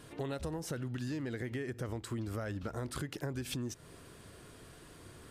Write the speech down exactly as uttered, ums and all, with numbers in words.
On a tendance à l'oublier, mais le reggae est avant tout une vibe, un truc indéfini.